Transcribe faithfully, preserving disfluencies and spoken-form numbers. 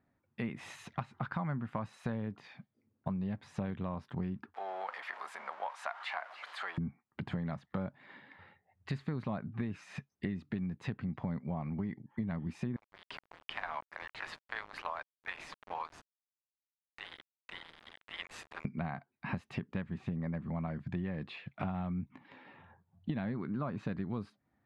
it's I, I can't remember if I said on the episode last week or if it was in the WhatsApp chat between between us, but it just feels like this has been the tipping point one. We, you know, we see the week in, week out, and it just feels like this was the the, the incident that has tipped everything and everyone over the edge. Um, you know, it, like you said, it was